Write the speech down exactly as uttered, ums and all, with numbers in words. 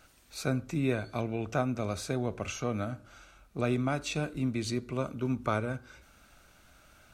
Sentia al voltant de la seua persona la imatge invisible d'un pare